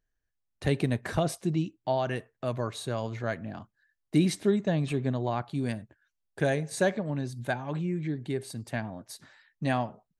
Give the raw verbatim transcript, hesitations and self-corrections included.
taking a custody audit of ourselves right now. These three things are going to lock you in. Okay. Second one is value your gifts and talents. Now,